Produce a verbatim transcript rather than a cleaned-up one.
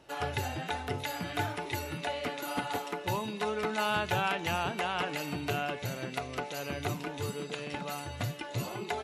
ಓಂ ಗುರುನಾಥ ಜ್ಞಾನಾನಂದ ಶರಣಂ ಶರಣಂ ಗುರುದೇವ.